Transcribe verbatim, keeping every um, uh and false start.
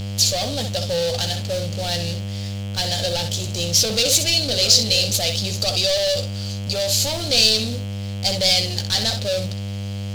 from, like the whole anak perempuan, anak lelaki thing. So basically in Malaysian names, like you've got your your full name and then anak perempuan